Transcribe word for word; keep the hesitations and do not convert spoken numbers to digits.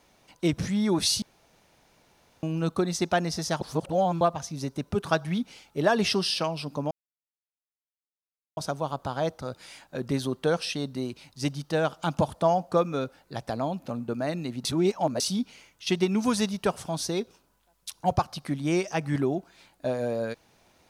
Et puis aussi, on ne connaissait pas nécessairement en moi parce qu'ils étaient peu traduits. Et là, les choses changent. On commence à voir apparaître des auteurs chez des éditeurs importants comme La Talente dans le domaine, et Zoé en Massy, chez des nouveaux éditeurs français, en particulier Agulot, euh,